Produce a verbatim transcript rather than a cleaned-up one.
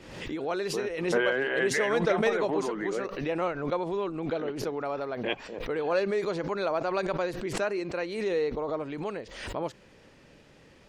Igual en ese, en ese, eh, en ese en momento el médico puso, fútbol, puso digo, ¿eh? ya no, en un campo de fútbol nunca lo he visto con una bata blanca, pero igual el médico se pone la bata blanca para despistar y entra allí y le coloca los limones. Vamos.